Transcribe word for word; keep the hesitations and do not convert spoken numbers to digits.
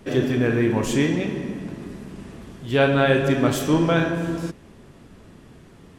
και την ελεημοσύνη για να ετοιμαστούμε